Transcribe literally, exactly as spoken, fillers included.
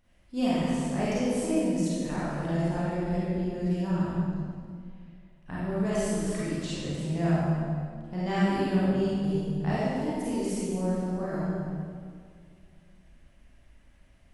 Yes, I did say to Mister Power that I thought I'd better be moving on. I'm a restless creature, as you know, and now that you don't need me, I have a fancy to see more of the world.